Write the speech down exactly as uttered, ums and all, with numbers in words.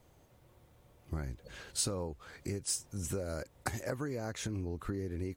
Right. So it's the every action will create an